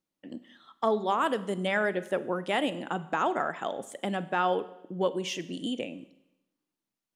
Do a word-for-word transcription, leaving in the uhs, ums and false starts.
a lot of the narrative that we're getting about our health and about what we should be eating.